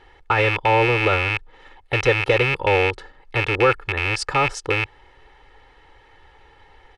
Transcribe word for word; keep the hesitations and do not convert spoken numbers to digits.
I am all alone, and am getting old, and workman is costly.